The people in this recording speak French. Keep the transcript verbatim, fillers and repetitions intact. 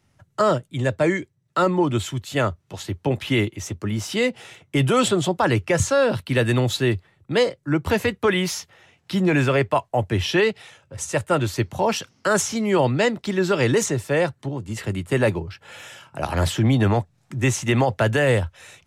Un, il n'a pas eu un mot de soutien pour ses pompiers et ses policiers. Et deux, ce ne sont pas les casseurs qu'il a dénoncés, mais le préfet de police, qui ne les aurait pas empêchés, certains de ses proches insinuant même qu'il les aurait laissés faire pour discréditer la gauche. Alors l'insoumis ne manque décidément pas d'air,